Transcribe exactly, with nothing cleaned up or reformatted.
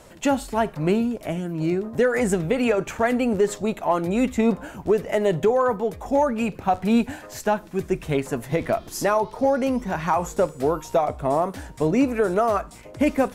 just like me and you. There is a video trending this week on YouTube with an adorable corgi puppy stuck with the case of hiccups. Now, according to how stuff works dot com, believe it or not, hiccups